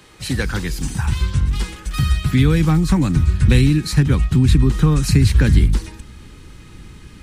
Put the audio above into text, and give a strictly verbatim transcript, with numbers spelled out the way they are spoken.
시작하겠습니다. 브이오에이 방송은 매일 새벽 두 시부터 세 시까지